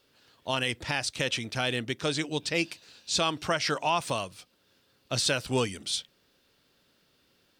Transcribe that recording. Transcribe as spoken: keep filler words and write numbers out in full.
on a pass-catching tight end because it will take some pressure off of a Seth Williams.